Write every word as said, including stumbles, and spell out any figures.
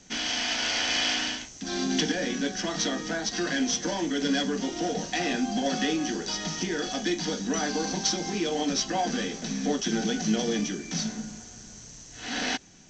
Today, the trucks are faster and stronger than ever before, and more dangerous. Here, a Bigfoot driver hooks a wheel on a straw bale. Fortunately, no injuries.